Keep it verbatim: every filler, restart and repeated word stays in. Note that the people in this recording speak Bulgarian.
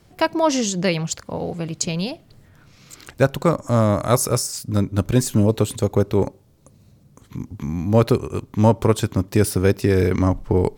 Как можеш да имаш такова увеличение? Да, тук аз, аз на, на принцип ниво точно това, което моето, моят прочет на тия съвети е малко по